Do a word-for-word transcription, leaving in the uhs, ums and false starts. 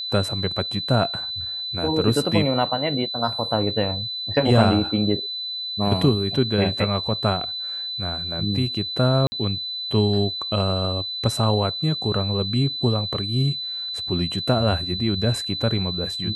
sampai empat juta. Nah, Oh, terus itu tuh di penginapannya di tengah kota gitu ya. Maksudnya bukan di ya, pinggir. Oh, betul itu oke dari oke. tengah kota. Nah, nanti Hmm. kita untuk eh, pesawatnya kurang lebih pulang pergi sepuluh juta lah. Jadi udah sekitar lima belas juta.